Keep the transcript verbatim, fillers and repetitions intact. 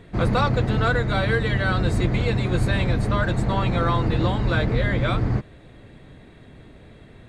I was talking to another guy earlier there on the C B, and he was saying it started snowing around the Long Lake area.